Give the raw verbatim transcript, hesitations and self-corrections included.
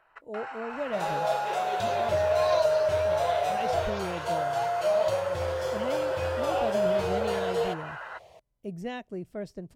or, or whatever. Nice career goal. And they, nobody has any idea exactly, first and